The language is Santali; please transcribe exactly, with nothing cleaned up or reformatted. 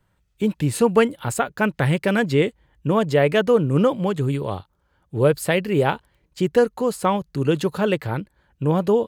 ᱤᱧ ᱛᱤᱥᱦᱚᱸ ᱵᱟᱹᱧ ᱟᱥᱟᱜ ᱠᱟᱱ ᱛᱟᱦᱮᱸ ᱠᱟᱱᱟ ᱡᱮ ᱱᱚᱶᱟ ᱡᱟᱭᱜᱟ ᱫᱚ ᱱᱩᱱᱟᱹᱜ ᱢᱚᱸᱡ ᱦᱩᱭᱩᱜᱼᱟ ᱾ ᱳᱭᱮᱵ ᱥᱟᱭᱤᱴ ᱨᱮᱭᱟᱜ ᱪᱤᱛᱟᱹᱨ ᱠᱚ ᱥᱟᱶ ᱛᱩᱞᱟᱹᱡᱚᱠᱷᱟ ᱞᱮᱠᱷᱟᱱ ᱱᱚᱶᱟ ᱫᱚ